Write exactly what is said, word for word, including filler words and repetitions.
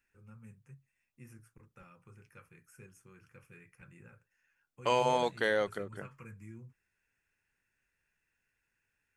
internamente y se exportaba pues el café excelso, el café de calidad. Hoy día Ok, eh, ok, pues ok. hemos aprendido